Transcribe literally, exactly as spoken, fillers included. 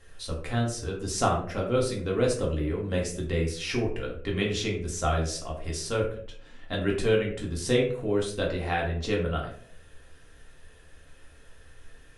So Cancer, the Sun traversing the rest of Leo makes the days shorter, diminishing the size of his circuit, and returning to the same course that he had in Gemini.